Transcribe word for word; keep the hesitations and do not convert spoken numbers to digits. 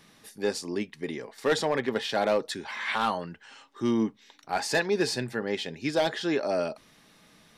this leaked video. First, I want to give a shout out to Hound, who uh, sent me this information. He's actually a